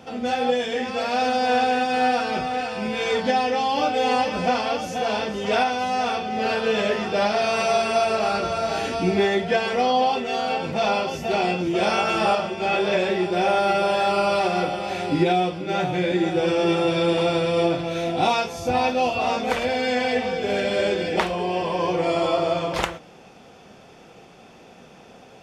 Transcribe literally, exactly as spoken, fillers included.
نگرانت هستم یبن لیدر نگرانت هستم یبن لیدر یبن حیدر السلام ای دلدارم